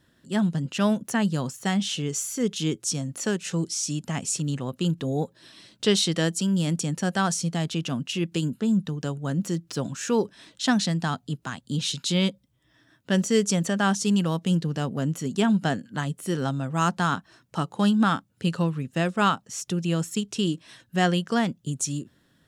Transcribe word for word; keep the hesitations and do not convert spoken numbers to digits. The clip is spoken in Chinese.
样本中再有三十四只检测出携带西尼罗病毒，这使得今年检测到携带这种致病病毒的蚊子总数上升到一百一十只。本次检测到西尼罗病毒的蚊子样本来自 La Mirada、Pacoima、Pico Rivera、Studio City、Valley Glen 以及